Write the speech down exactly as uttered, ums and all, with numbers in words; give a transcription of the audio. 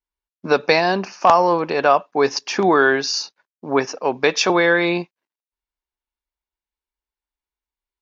The band followed it up with tours with Obituary,